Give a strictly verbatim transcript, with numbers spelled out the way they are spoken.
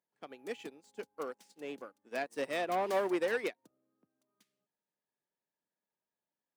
coming missions to Earth's neighbor. That's ahead on Are We There Yet?